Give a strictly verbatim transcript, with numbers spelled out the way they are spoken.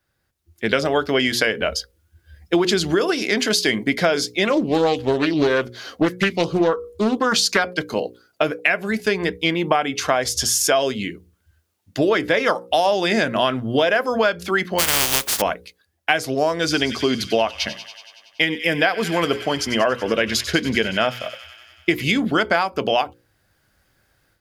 It doesn't work the way you say it does. Which is really interesting because in a world where we live with people who are uber skeptical of everything that anybody tries to sell you, boy, they are all in on whatever Web three point oh looks like, as long as it includes blockchain. And, and that was one of the points in the article that I just couldn't get enough of. If you rip out the block,